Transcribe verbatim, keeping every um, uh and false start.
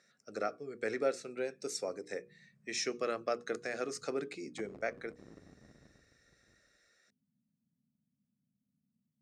अगर आप हमें पहली बार सुन रहे हैं तो स्वागत है। इस शो पर हम बात करते हैं हर उस खबर की जो इम्पैक्ट करती है